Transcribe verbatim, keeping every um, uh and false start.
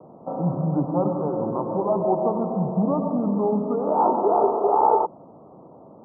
Y sin dejar caer una cola gota de pintura que no se hace.